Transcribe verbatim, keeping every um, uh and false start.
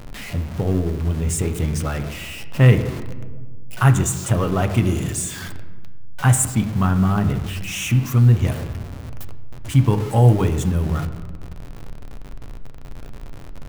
and bold when they say things like, "Hey, I just tell it like it is. I speak my mind and shoot from the hip. People always know where I'm